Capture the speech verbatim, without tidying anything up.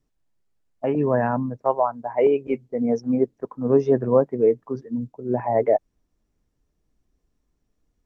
ايوه يا عم، طبعا ده حقيقي جدا يا زميلي. التكنولوجيا دلوقتي بقت جزء من كل حاجه.